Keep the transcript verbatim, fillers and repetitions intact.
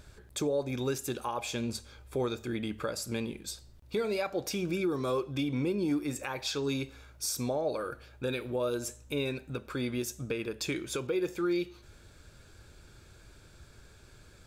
to all the listed options for the three D press menus. Here on the Apple T V remote, the menu is actually smaller than it was in the previous Beta two. So Beta three,